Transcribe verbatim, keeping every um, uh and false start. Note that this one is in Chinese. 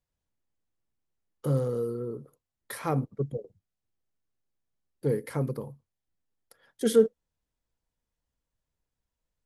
呃，看不懂，对，看不懂，就是